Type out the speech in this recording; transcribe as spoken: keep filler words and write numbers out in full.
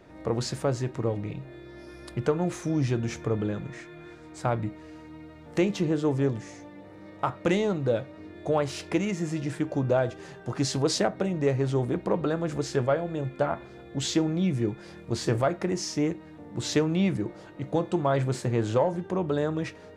para você fazer por alguém. Então não fuja dos problemas, sabe? Tente resolvê-los. Aprenda com as crises e dificuldades, porque se você aprender a resolver problemas, você vai aumentar o seu nível, você vai crescer o seu nível. E quanto mais você resolve problemas,